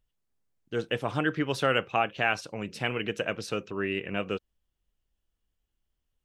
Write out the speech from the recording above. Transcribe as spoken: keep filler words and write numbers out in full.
there's if one hundred people started a podcast, only ten would get to episode three, and of those